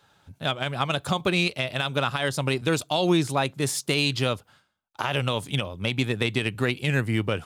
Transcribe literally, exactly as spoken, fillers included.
I mean, I'm in a company and I'm going to hire somebody. There's always like this stage of, I don't know if, you know, maybe that they did a great interview, but